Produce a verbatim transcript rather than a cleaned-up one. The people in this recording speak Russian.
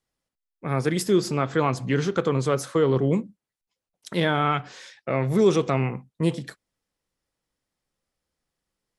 зарегистрировался на фриланс-бирже, которая называется эф эл точка ру, выложил там некий